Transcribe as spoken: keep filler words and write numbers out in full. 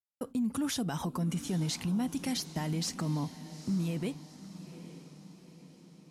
incluso bajo condiciones climáticas tales como nieve,